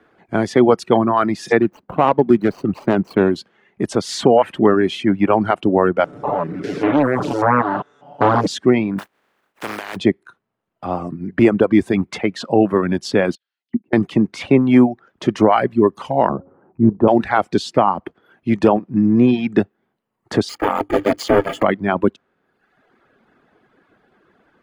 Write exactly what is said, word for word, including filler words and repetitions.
And I say, what's going on? He said, it's probably just some sensors. It's a software issue. You don't have to worry about the car. On the screen, the magic um, B M W thing takes over, and it says, you can continue to drive your car. You don't have to stop. You don't need to stop at that service right now, but